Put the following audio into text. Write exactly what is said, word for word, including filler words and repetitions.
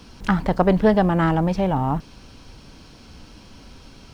อ้าวแต่ก็เป็นเพื่อนกันมานานแล้วไม่ใช่หรอ